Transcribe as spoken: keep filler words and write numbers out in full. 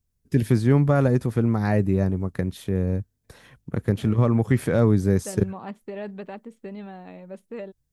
التلفزيون بقى لقيته فيلم عادي يعني، ما كانش ما كانش اللي هو المخيف قوي زي ده السينما. المؤثرات بتاعت السينما بس هي